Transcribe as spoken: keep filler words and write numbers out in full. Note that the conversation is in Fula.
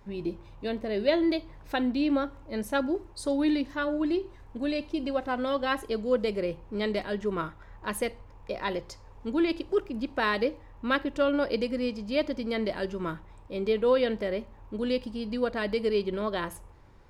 wiide yontere welde fandima en sabu so wili ha wuli nguleki diwata nogas e go degré nyande aljuma aset e alet nguleki ɓurki jippade maki tolno e degreji jeetati nyande aljuma e nde do yontere nguleki ki diwata degreji nogas